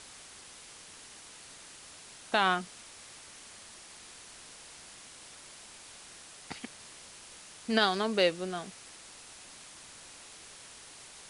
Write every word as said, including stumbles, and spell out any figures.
Tá. Não, não bebo, não.